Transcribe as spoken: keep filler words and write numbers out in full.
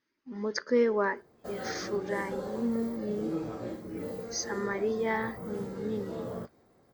umutwe wa Efurayimu ni Samariya nimunini